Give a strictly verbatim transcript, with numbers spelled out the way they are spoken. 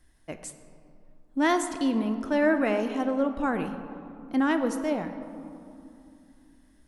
Last evening, Clara Ray had a little party, and I was there.